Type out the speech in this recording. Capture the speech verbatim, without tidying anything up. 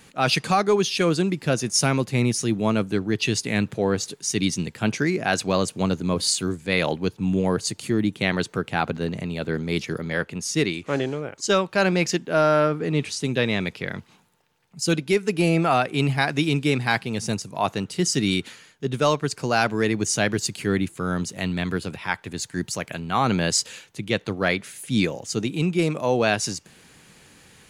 Uh, Chicago was chosen because it's simultaneously one of the richest and poorest cities in the country, as well as one of the most surveilled, with more security cameras per capita than any other major American city. I didn't know that. So kind of makes it uh, an interesting dynamic here. So to give the game, uh, in ha- the in-game hacking a sense of authenticity, the developers collaborated with cybersecurity firms and members of hacktivist groups like Anonymous to get the right feel. So the in-game O S is